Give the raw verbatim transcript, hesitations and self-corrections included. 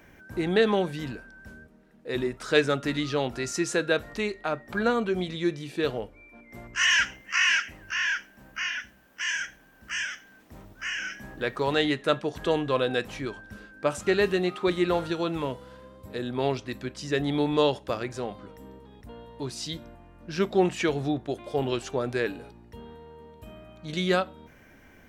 Et même en ville, elle est très intelligente et sait s'adapter à plein de milieux différents. La corneille est importante dans la nature parce qu'elle aide à nettoyer l'environnement. Elle mange des petits animaux morts par exemple. Aussi, je compte sur vous pour prendre soin d'elle. Il y a